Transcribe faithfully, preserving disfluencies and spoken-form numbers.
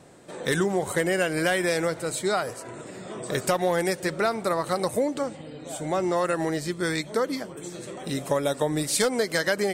el humo genera en el aire de nuestras ciudades. Estamos en este plan trabajando juntos, sumando ahora el municipio de Victoria y con la convicción de que acá tiene